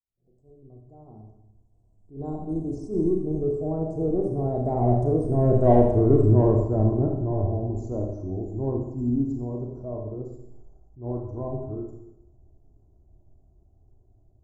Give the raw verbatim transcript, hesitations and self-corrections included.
the kingdom of God. Do not be deceived, neither fornicators, nor idolaters, nor adulterers, nor effeminate, nor homosexuals, nor thieves, nor the covetous, nor drunkards,